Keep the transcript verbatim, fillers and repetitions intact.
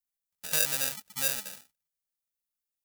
permanent learner.